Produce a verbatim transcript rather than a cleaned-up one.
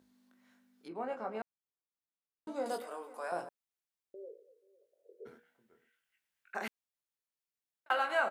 이번에 가면 교회나 돌아올 거야. 하려면